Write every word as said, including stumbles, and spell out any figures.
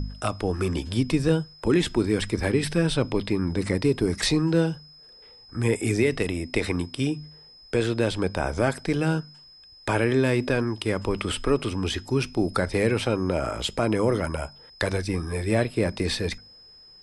από Μινιγκίτιδα, πολύ σπουδαίος κιθαρίστας από την δεκαετία του εξήντα, με ιδιαίτερη τεχνική, παίζοντας με τα δάχτυλα. Παράλληλα ήταν και από τους πρώτους μουσικούς που καθιέρωσαν να σπάνε όργανα κατά τη διάρκεια της